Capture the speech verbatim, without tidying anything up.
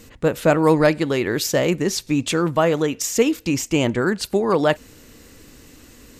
But federal regulators say this feature violates safety standards for electric